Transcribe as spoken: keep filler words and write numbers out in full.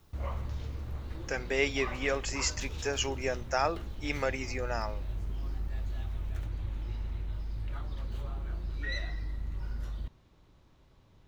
També hi havia els districtes oriental i meridional.